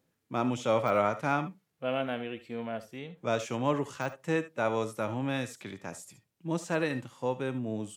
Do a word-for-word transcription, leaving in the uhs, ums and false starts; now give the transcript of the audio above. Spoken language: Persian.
من مشتاق فراحتم و من امیر کیوم هستیم و شما رو خط دوازدهم اسکریت هستیم. ما سر انتخاب موضوع